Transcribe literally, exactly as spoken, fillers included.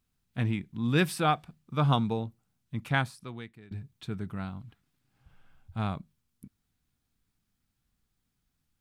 and he lifts up the humble and casts the wicked to the ground. Uh,